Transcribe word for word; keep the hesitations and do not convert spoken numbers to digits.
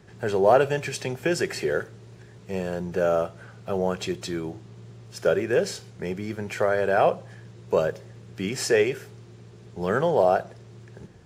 There's a lot of interesting physics here, and uh, I want you to study this, maybe even try it out, but be safe, learn a lot,